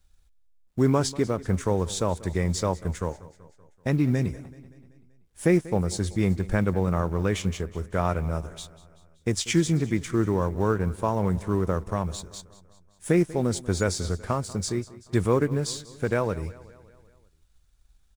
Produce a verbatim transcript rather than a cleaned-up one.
We must give up control of self to gain self-control. Endiminia. Faithfulness is being dependable in our relationship with God and others. It's choosing to be true to our word and following through with our promises. Faithfulness possesses a constancy, devotedness, fidelity.